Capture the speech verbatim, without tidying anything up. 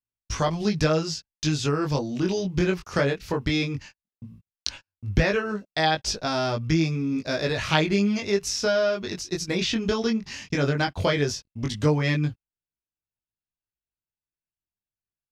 probably does deserve a little bit of credit for being better at uh, being uh, at hiding its uh, its its nation building. You know, they're not quite as would go in.